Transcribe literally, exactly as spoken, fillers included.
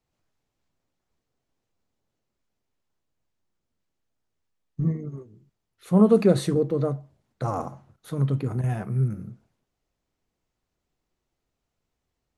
うん。その時は仕事だった。その時はね。うん。